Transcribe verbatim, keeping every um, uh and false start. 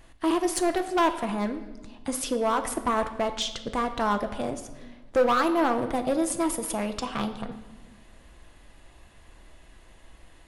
I have a sort of love for him, as he walks about wretched with that dog of his, though I know that it is necessary to hang him.